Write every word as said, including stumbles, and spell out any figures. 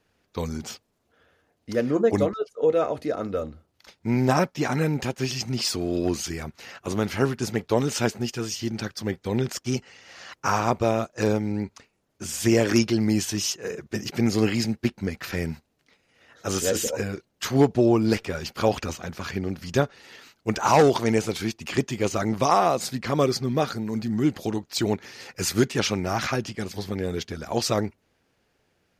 Donalds. Ja, nur McDonald's und, oder auch die anderen? Na, die anderen tatsächlich nicht so sehr. Also mein Favorite ist McDonald's, heißt nicht, dass ich jeden Tag zu McDonald's gehe, aber ähm, sehr regelmäßig, äh, ich bin so ein riesen Big Mac-Fan. Also es ja, ist äh, turbo lecker, ich brauche das einfach hin und wieder. Und auch, wenn jetzt natürlich die Kritiker sagen, was, wie kann man das nur machen und die Müllproduktion, es wird ja schon nachhaltiger, das muss man ja an der Stelle auch sagen.